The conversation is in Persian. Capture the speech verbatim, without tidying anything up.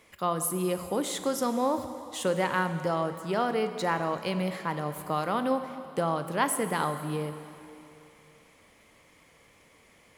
قاضی خشک و زمخت شده ام دادیار جرائم خلافکاران و دادرس دعاوی